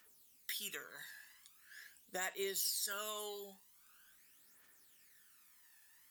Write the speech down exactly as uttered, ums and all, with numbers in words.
Peter that is so